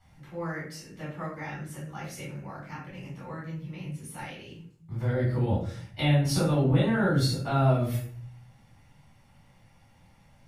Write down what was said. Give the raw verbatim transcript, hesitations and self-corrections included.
support the programs and life-saving work happening at the Oregon Humane Society. Very cool. And so the winners of